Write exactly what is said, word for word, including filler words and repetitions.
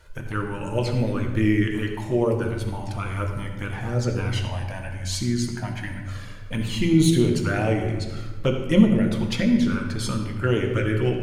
that there will ultimately be a core that is multi-ethnic, that has a national identity, sees the country and hews to its values. But immigrants will change that to some degree, but it will